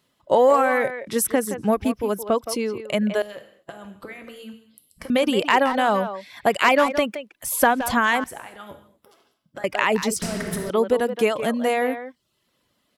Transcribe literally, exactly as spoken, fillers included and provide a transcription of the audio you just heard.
or just because more people would spoke to in the um, Grammy committee. I don't know. Like, I don't think sometimes I don't, like, I just feel like there's a little bit of guilt in there.